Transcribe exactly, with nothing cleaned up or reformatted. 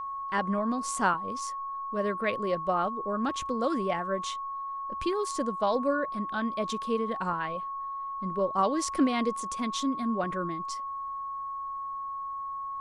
Abnormal size, whether greatly above or much below the average, appeals to the vulgar and uneducated eye, and will always command its attention and wonderment.